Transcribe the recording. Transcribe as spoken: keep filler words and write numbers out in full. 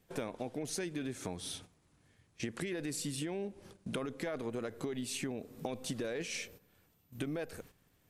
En Conseil de défense, j'ai pris la décision, dans le cadre de la coalition anti-Daesh, de mettre